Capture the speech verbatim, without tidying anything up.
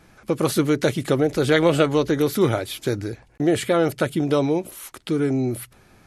Po prostu był taki komentarz, jak można było tego słuchać wtedy. Mieszkałem w takim domu, w którym